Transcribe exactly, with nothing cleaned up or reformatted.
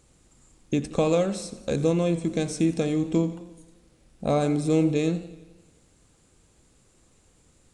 it colors. I don't know if you can see it on YouTube. I'm zoomed in.